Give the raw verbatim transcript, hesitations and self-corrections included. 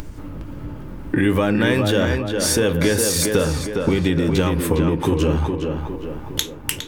River Niger, self get sister, where did they jump for Lokoja.